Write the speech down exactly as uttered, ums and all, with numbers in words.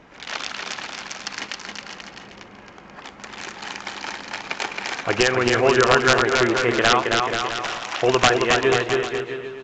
Again, when you hold your hard drive, make sure you take it out. Hold it by the edges.